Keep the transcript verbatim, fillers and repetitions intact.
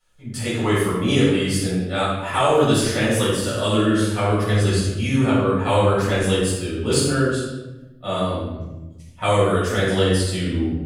takeaway for me at least, and uh, however this translates to others, however it translates to you, however, however it translates to listeners, um, however it translates to